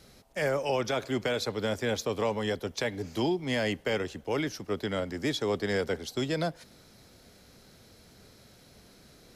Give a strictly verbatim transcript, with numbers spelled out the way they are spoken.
Ε, ο Τζακ Λιου πέρασε από την Αθήνα στον δρόμο για το Τσέγκντου, μια υπέροχη πόλη. Σου προτείνω να τη δεις. Εγώ την είδα τα Χριστούγεννα.